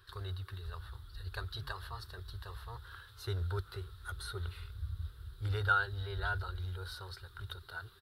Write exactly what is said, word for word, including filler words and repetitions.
qu'on éduque les enfants. C'est-à-dire qu'un petit enfant, c'est un petit enfant, c'est une beauté absolue. Il est, dans, il est là dans l'innocence la plus totale.